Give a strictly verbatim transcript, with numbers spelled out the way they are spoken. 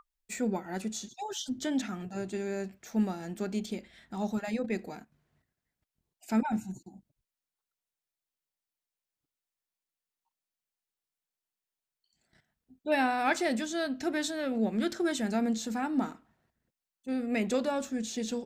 去玩儿啊，去吃，就是正常的这个出门坐地铁，然后回来又被关，反反复复。对啊，而且就是特别是我们就特别喜欢在外面吃饭嘛，就是每周都要出去吃一次